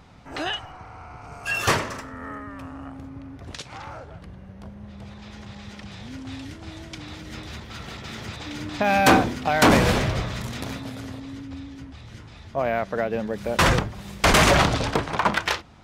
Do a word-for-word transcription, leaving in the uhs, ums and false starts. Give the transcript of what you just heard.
Ah, Iron Maiden. Oh yeah, I forgot I didn't break that.